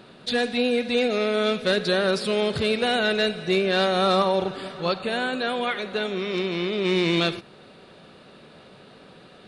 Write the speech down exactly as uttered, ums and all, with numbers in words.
شديد فجاسوا خلال الديار وكان وعدا مفعولا